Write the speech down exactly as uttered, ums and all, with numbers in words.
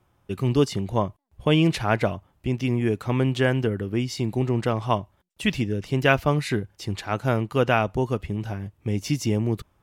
更多情况，欢迎查找并订阅 Common Gender 的微信公众账号，具体的添加方式请查看各大播客平台每期节目